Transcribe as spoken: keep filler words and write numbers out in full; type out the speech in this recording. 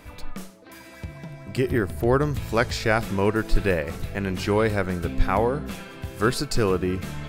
Get your Foredom Flex Shaft motor today and enjoy having the power, versatility,